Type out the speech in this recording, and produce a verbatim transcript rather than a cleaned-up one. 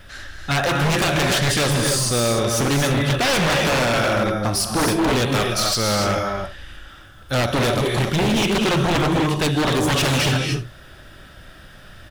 А это никак, конечно, не связано с современным Китаем, это там спорят то ли это с то ли это укрепления, которые были вокруг Китай-города изначально.